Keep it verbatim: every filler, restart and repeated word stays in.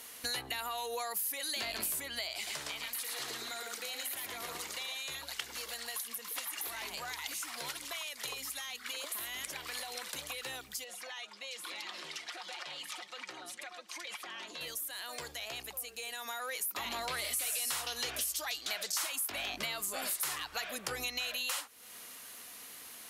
Let the whole world feel it, let them feel it. And I'm still in the murder business, I can hold it down like I'm giving lessons in physics, right, right. If you want a bad bitch like this, huh? Drop it low and pick it up just like this. Cup of Ace, cup of Goose, cup of Chris. High heels, something worth a half a ticket on my wrist, on my wrist. Taking all the liquor straight, never chase that, never. Top like we bringing eighty-eight.